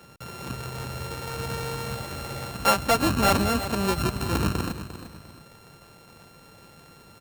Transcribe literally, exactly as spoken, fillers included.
Алфавит на армянском языке.